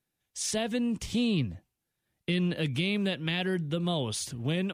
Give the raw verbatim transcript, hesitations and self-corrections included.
seventeen in a game that mattered the most. Win